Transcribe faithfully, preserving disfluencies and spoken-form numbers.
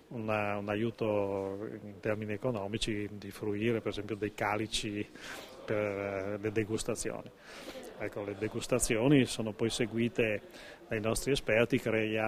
una, un aiuto in termini economici di fruire per esempio dei calici per le degustazioni. Ecco, le degustazioni sono poi seguite dai nostri esperti che